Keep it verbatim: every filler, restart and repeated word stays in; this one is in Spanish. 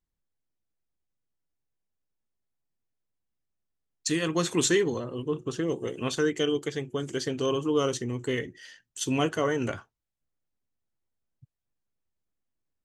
Sí, algo exclusivo, algo exclusivo, que no se dedique a algo que se encuentre así en todos los lugares, sino que su marca venda.